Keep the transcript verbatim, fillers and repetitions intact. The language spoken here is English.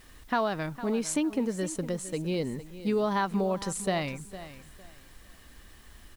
However, when you sink into this abyss again, you will have more to say.